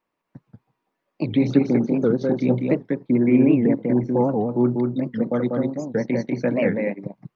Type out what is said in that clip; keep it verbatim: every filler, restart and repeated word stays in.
It is the painting curiosity of that peculiarly adaptable for food metropolitan statistical area.